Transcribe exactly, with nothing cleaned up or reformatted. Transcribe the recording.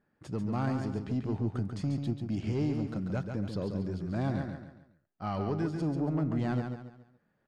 to the minds of the people who continue to behave and conduct themselves in this manner. Uh, what is the woman, Brianna?